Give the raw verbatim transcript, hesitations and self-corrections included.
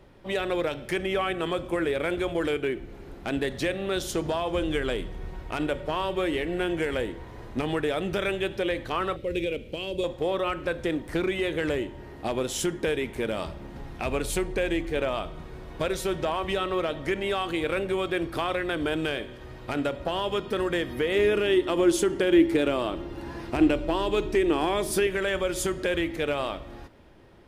ஒரு அக்னியாய் நமக்குள் இறங்கும் பொழுது அந்த ஜென்ம சுபாவங்களை, அந்த பாவ எண்ணங்களை, நம்முடைய அந்தரங்கத்திலே காணப்படுகிற பாவ போராட்டத்தின் கிரியைகளை அவர் சுட்டரிக்கிறார். அவர் சுட்டரிக்கிறார். பரிசுத்த ஆவியானவர் அக்னியாக இறங்குவதன் காரணம் என்ன? அந்த பாவத்தினுடைய வேரை அவர் சுட்டரிக்கிறார். அந்த பாவத்தின் ஆசைகளை அவர் சுட்டரிக்கிறார்.